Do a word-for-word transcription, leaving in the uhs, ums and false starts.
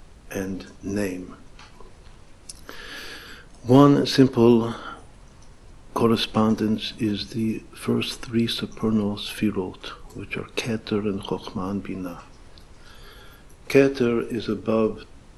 and name. One simple correspondence is the first three supernal sfirot, which are Keter and Chokhmah and Binah. Keter is above